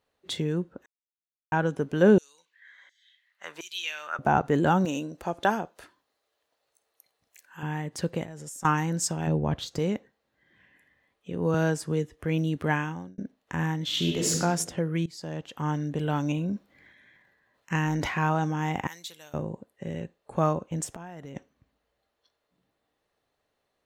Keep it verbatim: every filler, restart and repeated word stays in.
YouTube, out of the blue, a video about belonging popped up. I took it as a sign, so I watched it. It was with Brené Brown, and she discussed her research on belonging and how a Maya Angelou uh, quote inspired it.